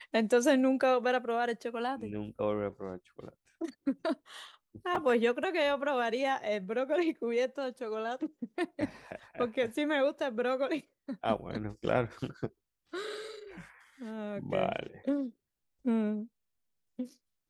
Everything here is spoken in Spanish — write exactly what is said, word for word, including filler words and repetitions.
Entonces nunca volver a probar el chocolate. Nunca volver a probar chocolate. Ah, pues yo creo que yo probaría el brócoli cubierto de chocolate. Porque sí me gusta el brócoli. Ah, bueno, claro. Ah, ok. Vale. Mm.